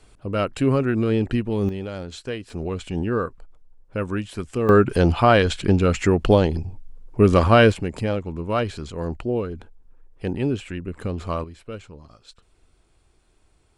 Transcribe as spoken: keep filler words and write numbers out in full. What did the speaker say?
About two hundred million people in the United States and Western Europe have reached the third and highest industrial plane, where the highest mechanical devices are employed and industry becomes highly specialized.